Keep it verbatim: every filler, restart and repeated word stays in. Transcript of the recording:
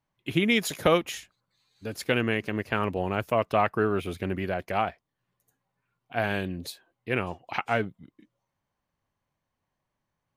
he needs a coach that's going to make him accountable. And I thought Doc Rivers was going to be that guy. And, you know, I